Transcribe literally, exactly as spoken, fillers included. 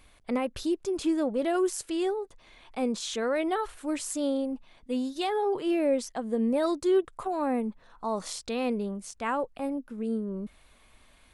and I peeped into the widow's field, and sure enough were seen the yellow ears of the mildewed corn, all standing stout and green.